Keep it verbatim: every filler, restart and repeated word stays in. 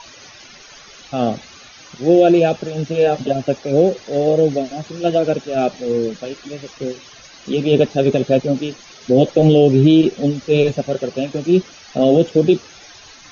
हाँ, वो वाली आप ट्रेन से आप जा सकते हो, और वहाँ शिमला जा करके आप फ्लाइट ले सकते हो। ये भी एक अच्छा विकल्प है, क्योंकि बहुत कम लोग ही उनसे सफ़र करते हैं, क्योंकि अ, वो छोटी